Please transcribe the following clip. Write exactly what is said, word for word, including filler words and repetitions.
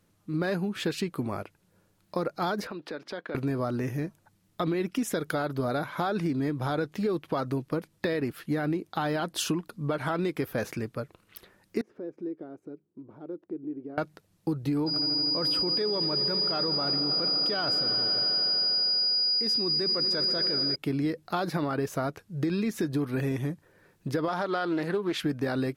मैं हूं शशि कुमार और आज हम चर्चा करने वाले हैं अमेरिकी सरकार द्वारा हाल ही में भारतीय उत्पादों पर टैरिफ यानी आयात शुल्क बढ़ाने के फैसले पर। इस फैसले का असर भारत के निर्यात, उद्योग और छोटे व मध्यम कारोबारियों पर क्या असर होगा, इस मुद्दे पर चर्चा करने के लिए आज हमारे साथ दिल्ली से जुड़ रहे हैं जवाहरलाल नेहरू विश्वविद्यालय